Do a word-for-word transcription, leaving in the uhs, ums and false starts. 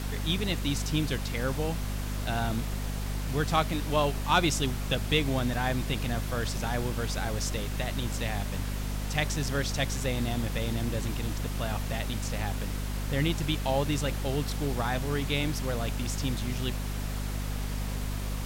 even if these teams are terrible, um, we're talking, well, obviously the big one that I'm thinking of first is Iowa versus Iowa State. That needs to happen. Texas versus Texas A and M. If A and M doesn't get into the playoff, that needs to happen. There need to be all these like old school rivalry games where like these teams usually